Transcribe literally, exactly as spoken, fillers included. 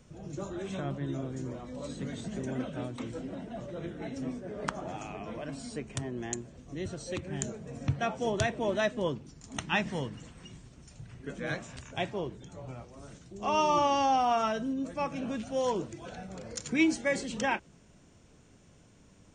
Shabby Novin, sixty-one thousand. Wow, what a sick hand, man. This is a sick hand. That fold, I fold, I fold. I fold. Good jacks? I fold. Oh, fucking good fold. Queens versus Jack.